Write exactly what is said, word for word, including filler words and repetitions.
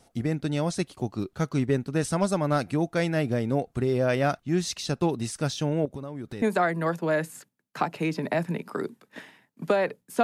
イベントに合わせ帰国、各イベントで様々な業界内外のプレイヤーや有識者とディスカッションを行う予定です。Our Northwest Caucasian ethnic group, but